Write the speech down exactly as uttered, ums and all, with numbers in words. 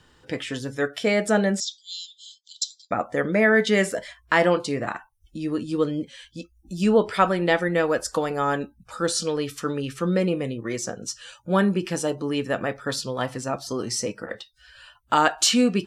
pictures of their kids on Instagram, about their marriages. I don't do that. You will, you will, you will probably never know what's going on personally for me for many, many reasons. One, because I believe that my personal life is absolutely sacred. Uh, two, because